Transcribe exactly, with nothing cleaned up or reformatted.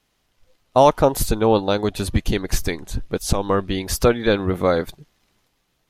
All Costanoan languages became extinct, but some are being studied and revived.